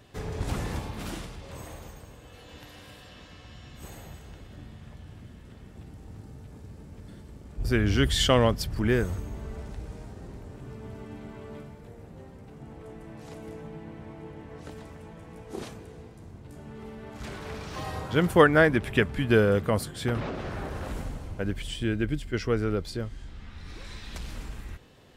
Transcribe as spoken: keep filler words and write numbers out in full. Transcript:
C'est le jeu qui change en petit poulet. Là. J'aime Fortnite depuis qu'il n'y a plus de construction. Ben, depuis, depuis tu peux choisir l'option.